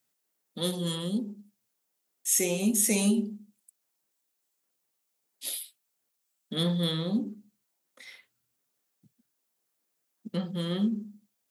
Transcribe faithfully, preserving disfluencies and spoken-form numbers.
Uhum. Sim, sim. Uhum. Uhum.